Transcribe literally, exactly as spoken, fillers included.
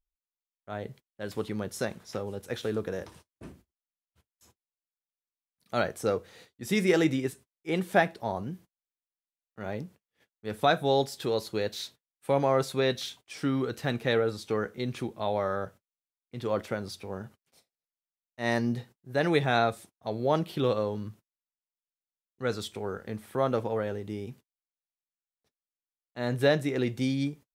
right? That's what you might think. So let's actually look at it. All right, so you see the L E D is in fact on, right? We have five volts to our switch, from our switch through a ten K resistor into our into our transistor. And then we have a one kilo ohm resistor in front of our L E D. And then the L E D